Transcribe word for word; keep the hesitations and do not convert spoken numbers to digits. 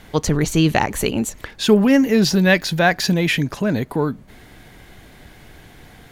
to receive vaccines. So when is the next vaccination clinic, or